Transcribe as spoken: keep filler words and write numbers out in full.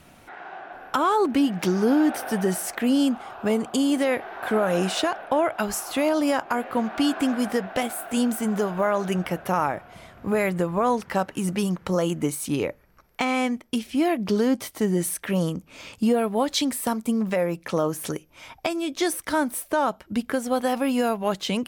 I'll be glued to the screen when either Croatia or Australia are competing with the best teams in the world in Qatar, where the World Cup is being played this year. And if you're glued to the screen, you are watching something very closely, and you just can't stop because whatever you are watching